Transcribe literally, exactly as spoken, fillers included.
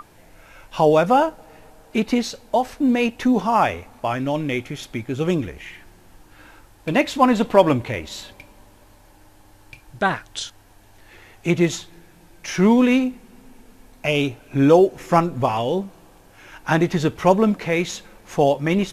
However, it is often made too high by non-native speakers of English. The next one is a problem case. Bat. It is truly a low front vowel, and it is a problem case for many